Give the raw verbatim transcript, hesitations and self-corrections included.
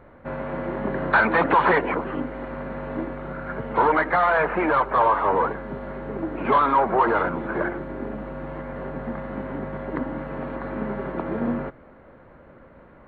Ante estos hechos, todo me cabe decirle a los trabajadores, yo no voy a renunciar.